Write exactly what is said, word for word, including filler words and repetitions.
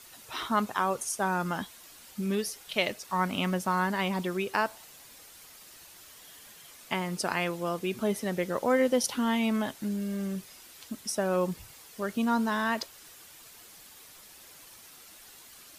pump out some moose kits on Amazon. I had to re-up, and so I will be placing a bigger order this time. Mm, so working on that.